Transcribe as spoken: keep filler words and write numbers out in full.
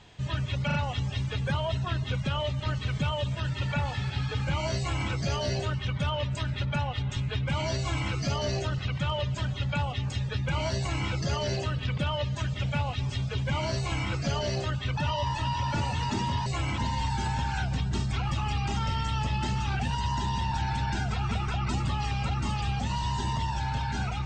Develop, developers, developers, developers, develop, developers, developers, developers, develop, developers, developers, developers, develop, developers, developers, developers, develop, developers, developers, developers,